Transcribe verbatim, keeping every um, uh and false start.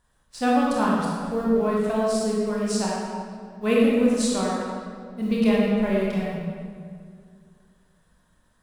Several times the poor boy fell asleep where he sat, wakened with a start, and began to pray again.